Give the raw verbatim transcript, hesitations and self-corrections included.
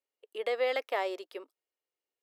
ഇടവേളയ്ക്കായിരിക്കും